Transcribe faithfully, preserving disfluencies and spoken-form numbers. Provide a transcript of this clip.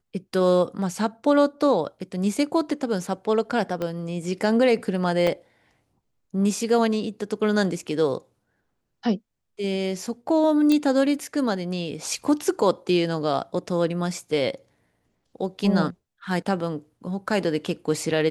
えっと、まあ、札幌と、えっと、ニセコって多分札幌から多分にじかんぐらい車で西側に行ったところなんですけど、はい。で、そこにたどり着くまでに支笏湖っていうのがを通りまして、大きな、おー、はい、多分北海道で結構知られ